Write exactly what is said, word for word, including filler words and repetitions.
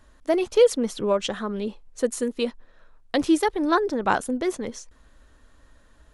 "Then it is Mister Roger Hamley," said Cynthia, "and he's up in London about some business."